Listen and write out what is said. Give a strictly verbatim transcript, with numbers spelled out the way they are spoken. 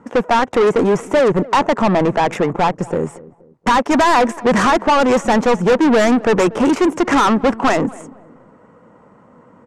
for factories that use safe and ethical manufacturing practices. Pack your bags with high-quality essentials you'll be wearing for vacations to come with Quince.